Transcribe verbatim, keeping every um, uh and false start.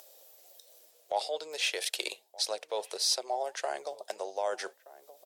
While holding the Shift key, select both the smaller triangle and the larger triangle